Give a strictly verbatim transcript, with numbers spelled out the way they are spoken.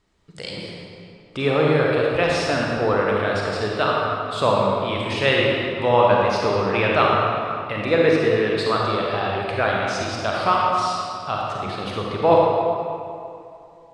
Det har ju ökat pressen på den ukrainska sidan, som i och för sig var väldigt stor redan. En del beskriver det som att det är Ukrainas sista chans att liksom slå tillbaka